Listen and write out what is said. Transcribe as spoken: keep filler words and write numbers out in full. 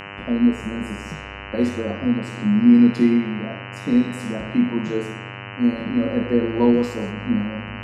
Homelessness is basically a homeless community. You got tents, you got people just, in, you know, at their lowest of, you know,